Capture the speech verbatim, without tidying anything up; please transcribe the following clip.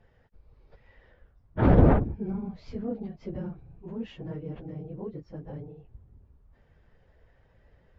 Но сегодня у тебя больше, наверное, не будет заданий.